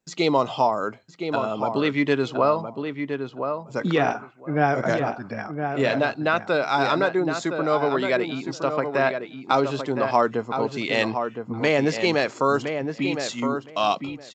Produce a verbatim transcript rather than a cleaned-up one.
this game on hard. This game on um, hard. I believe you did as well. Um, I believe you did as well. Is that yeah. Well? Got, okay. Yeah. It down. Got, yeah. Not not the. I, yeah, I'm not doing not the supernova the, where you got to eat and stuff like that. I was just doing the hard difficulty, and man, this game at first man, this beats you up.